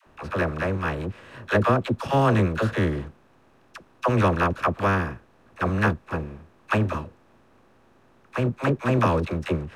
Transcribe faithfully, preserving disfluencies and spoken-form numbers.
สแลมได้ไหมแล้วก็อีกข้อหนึ่งก็คือต้องยอมรับครับว่าน้ำหนักมันไม่เบาไม่ไม่ไม่เบาจริงๆ